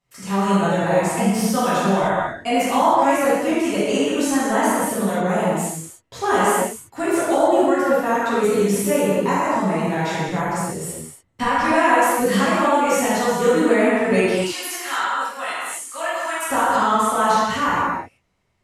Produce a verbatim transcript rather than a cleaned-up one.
Italian leather bags, and so much more. And it's all priced at fifty to eighty percent less than similar brands. Plus, Quince only works with factories that use safe, ethical manufacturing practices. Pack your bags with high-quality essentials you'll be wearing for vacations to come with Quince. Go to quince dot com slash pack